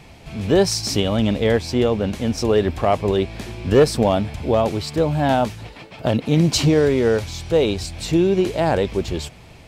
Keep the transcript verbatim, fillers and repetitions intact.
This ceiling, and air sealed and insulated properly. This one, well, we still have an interior space to the attic, which is